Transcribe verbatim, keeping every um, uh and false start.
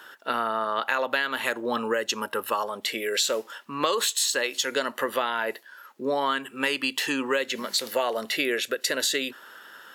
Uh, Alabama had one regiment of volunteers. So most states are going to provide one, maybe two regiments of volunteers, but Tennessee